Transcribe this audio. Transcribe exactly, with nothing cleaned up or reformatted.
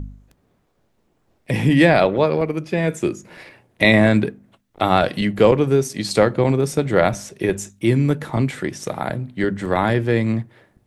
Yeah, what what are the chances? And uh, you go to this, you start going to this address. It's in the countryside. You're driving.